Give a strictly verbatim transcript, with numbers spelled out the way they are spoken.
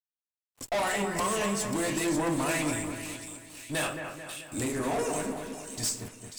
are in mines where they were mining. Now, later on, this